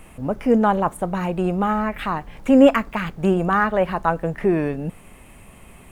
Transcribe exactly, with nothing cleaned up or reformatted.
เมื่อคืนนอนหลับสบายดีมากค่ะที่นี่อากาศดีมากเลยค่ะตอนกลางคืน